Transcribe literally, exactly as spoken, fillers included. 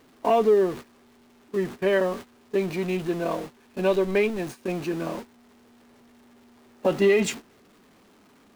other repair things you need to know and other maintenance things you know. But the H